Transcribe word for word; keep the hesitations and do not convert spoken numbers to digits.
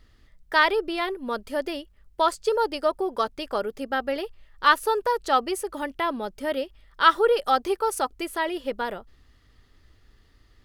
Caribbean ମଧ୍ୟ ଦେଇ ପଶ୍ଚିମ ଦିଗକୁ ଗତି କରୁଥିବା ବେଳେ ଆସନ୍ତା ଚବିଶ ଘଣ୍ଟା ମଧ୍ୟରେ ଆହୁରି ଅଧିକ ଶକ୍ତିଶାଳୀ ହେବାର